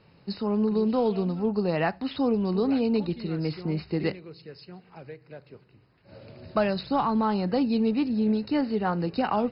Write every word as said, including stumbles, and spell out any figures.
sorumluluğunda olduğunu vurgulayarak bu sorumluluğun yerine getirilmesini istedi. Barroso, Almanya'da yirmi bir yirmi iki Haziran'daki Avrupa